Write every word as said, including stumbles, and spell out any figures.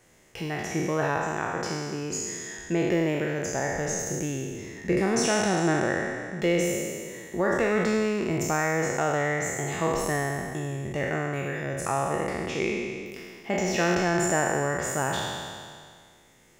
connect people out and opportunities, make the neighborhoods a better place to be. Become a Strong Towns member. This work that we're doing inspires others and helps them in their own neighborhoods all over the country. Head to strong towns dot org slash